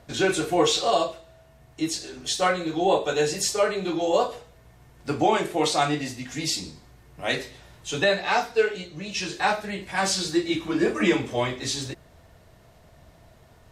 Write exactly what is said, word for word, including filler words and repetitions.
exerts a force up, it's starting to go up. But as it's starting to go up, the buoyant force on it is decreasing, right? So then after it reaches, after it passes the equilibrium point, this is the